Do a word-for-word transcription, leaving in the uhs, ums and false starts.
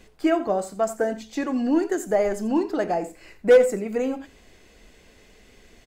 que eu gosto bastante, tiro muitas ideias muito legais desse livrinho.